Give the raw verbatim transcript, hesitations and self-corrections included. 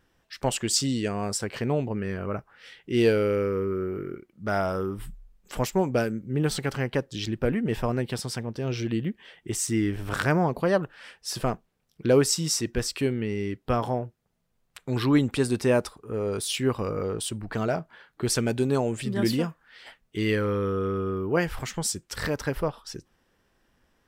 Je pense que si, il y a un sacré nombre, mais euh, voilà. Et euh, bah, franchement, bah, mille neuf cent quatre-vingt-quatre, je l'ai pas lu, mais Fahrenheit quatre cent cinquante et un, je l'ai lu, et c'est vraiment incroyable. Enfin, là aussi, c'est parce que mes parents ont joué une pièce de théâtre euh, sur euh, ce bouquin-là que ça m'a donné envie Bien de le sûr. lire. Et euh, ouais, franchement, c'est très très fort. C'est